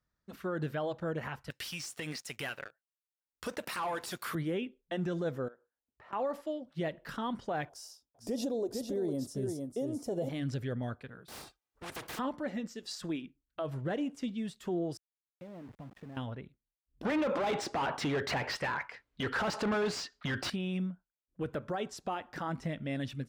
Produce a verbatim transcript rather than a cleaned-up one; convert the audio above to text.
for a developer to have to piece things together. Put the power to create and deliver powerful yet complex digital experiences, digital experiences into the hands of your marketers with a comprehensive suite of ready-to-use tools and functionality. Bring a bright spot to your tech stack, your customers, your team with the BrightSpot Content Management